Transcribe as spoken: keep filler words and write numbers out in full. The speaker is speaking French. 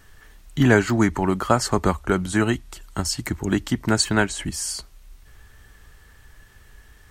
Il a joué pour le Grasshopper Club Zurich ainsi que pour l'équipe nationale suisse.